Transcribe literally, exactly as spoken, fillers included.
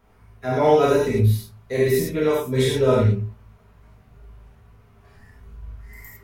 among other things, a discipline of machine learning.